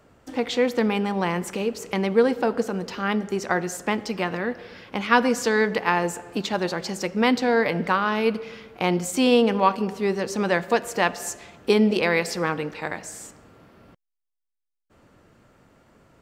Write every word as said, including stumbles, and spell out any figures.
Pictures, they're mainly landscapes, and they really focus on the time that these artists spent together and how they served as each other's artistic mentor and guide, and seeing and walking through the, some of their footsteps in the area surrounding Paris.